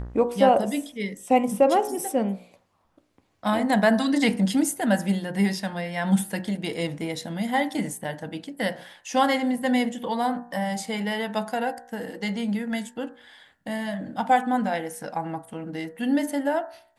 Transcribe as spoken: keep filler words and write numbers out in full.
Ya Yoksa tabii s- ki sen kim istemez istemez? misin? Aynen ben de onu diyecektim. Kim istemez villada yaşamayı yani müstakil bir evde yaşamayı? Herkes ister tabii ki de. Şu an elimizde mevcut olan e, şeylere bakarak da dediğin gibi mecbur e, apartman dairesi almak zorundayız. Dün mesela